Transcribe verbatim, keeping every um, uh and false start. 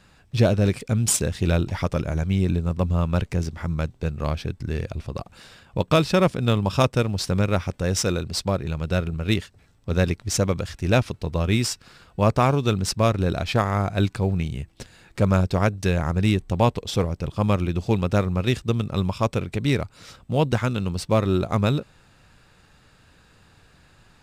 جاء ذلك أمس خلال الإحاطة الإعلامية اللي نظمها مركز محمد بن راشد للفضاء. وقال شرف أن المخاطر مستمرة حتى يصل المسبار إلى مدار المريخ، وذلك بسبب اختلاف التضاريس وتعرض المسبار للأشعة الكونية. كما تعد عملية تباطؤ سرعة القمر لدخول مدار المريخ ضمن المخاطر الكبيرة، موضحا أن مسبار الأمل